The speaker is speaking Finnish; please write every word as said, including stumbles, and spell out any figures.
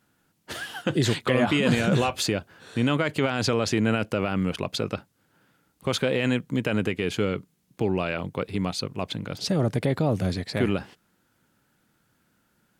isukkeja. Pieniä lapsia, niin ne on kaikki vähän sellaisia, ne näyttää vähän myös lapselta. Koska ei ne, mitä ne tekee, syö pullaa ja onko himassa lapsen kanssa. Seura tekee kaltaiseksi. Kyllä.